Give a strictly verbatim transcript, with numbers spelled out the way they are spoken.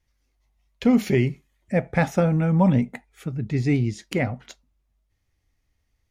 Tofi, a pathognomonic for the disease gout.